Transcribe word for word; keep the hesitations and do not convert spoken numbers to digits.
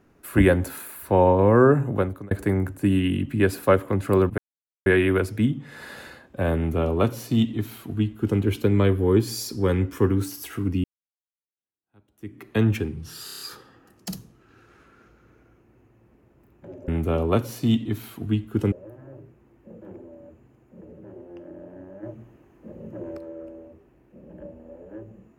three and four when connecting the P S five controller via U S B. And uh, let's see if we could understand my voice when produced through the haptic engines. And uh, let's see if we could understand.